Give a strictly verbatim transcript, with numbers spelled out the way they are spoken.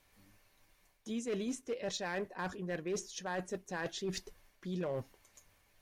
Diese Liste erscheint auch in der Westschweizer Zeitschrift "Bilan".